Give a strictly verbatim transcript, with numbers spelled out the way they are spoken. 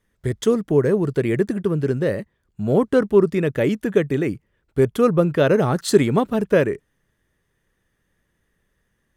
Petrol போட ஒருத்தர் எடுத்துக்கிட்டு வந்திருந்த மோட்டார் பொருத்தின கயித்து கட்டிலை பெட்ரோல் பங்க்காரர் ஆச்சரியமா பார்த்தாரு.